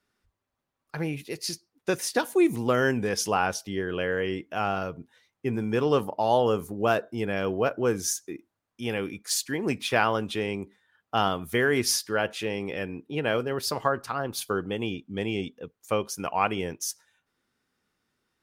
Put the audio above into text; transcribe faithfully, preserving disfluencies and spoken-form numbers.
I mean, it's just the stuff we've learned this last year, Larry, um, in the middle of all of what, you know, what was, you know, extremely challenging, um, very stretching. And, you know, there were some hard times for many, many folks in the audience.